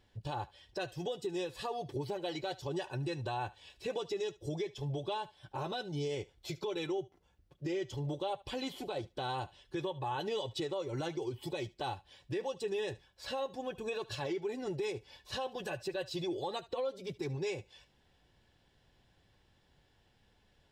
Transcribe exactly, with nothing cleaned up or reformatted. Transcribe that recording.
자, 두 번째는 사후 보상 관리가 전혀 안 된다. 세 번째는 고객 정보가 암암리에 뒷거래로 내 정보가 팔릴 수가 있다. 그래서 많은 업체에서 연락이 올 수가 있다. 네 번째는 사은품을 통해서 가입을 했는데 사은품 자체가 질이 워낙 떨어지기 때문에